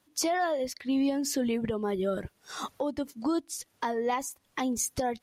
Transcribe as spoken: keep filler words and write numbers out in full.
Ya la describió en su libro mayor "Out of Goods at Last in Star